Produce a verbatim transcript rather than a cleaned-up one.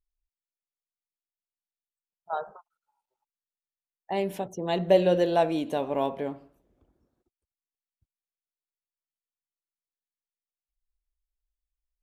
Ah, Eh, infatti, ma è il bello della vita proprio.